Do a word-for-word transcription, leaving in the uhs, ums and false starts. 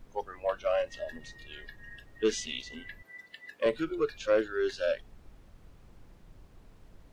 incorporate more Giants helmets into this season. And it could be what the treasure is at